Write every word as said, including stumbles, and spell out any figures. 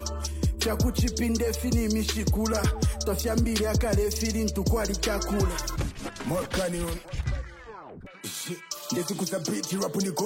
Chakuchipinde fini mishikula Tofyambili akale fili ntukwali chakula Mwakani on Ndezi kuza biti rapu niko